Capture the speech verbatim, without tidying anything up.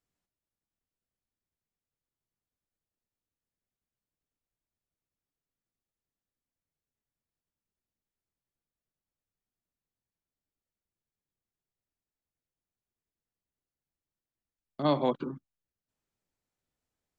اه هو شوف.